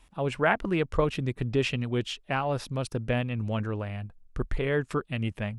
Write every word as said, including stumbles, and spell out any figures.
I was rapidly approaching the condition in which Alice must have been in Wonderland, prepared for anything.